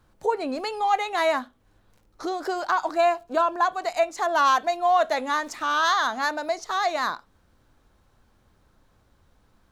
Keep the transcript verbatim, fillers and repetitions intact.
พูดอย่างนี้ไม่โง่ได้ไงอ่ะคือคืออ่ะโอเคยอมรับว่าตัวเองฉลาดไม่โง่แต่งานช้างานมันไม่ใช่อ่ะ